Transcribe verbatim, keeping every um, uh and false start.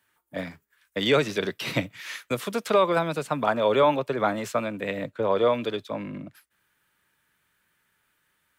예. 이어지죠 이렇게. 그래서 푸드트럭을 하면서 참 많이 어려운 것들이 많이 있었는데 그 어려움들을 좀